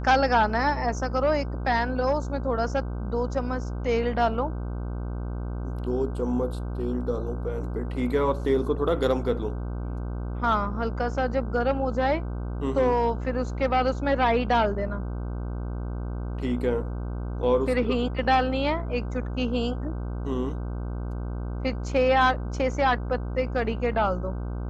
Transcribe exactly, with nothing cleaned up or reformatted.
का लगाना है। ऐसा करो, एक पैन लो, उसमें थोड़ा सा दो चम्मच तेल डालो। दो चम्मच तेल डालो पैन पे, ठीक है। और तेल को थोड़ा गरम कर लूं? हाँ, हल्का सा जब गरम हो जाए तो फिर उसके बाद उसमें राई डाल देना। ठीक है। और फिर हींग डालनी है, एक चुटकी हींग। हम्म। फिर छह छह से आठ पत्ते कड़ी के डाल दो।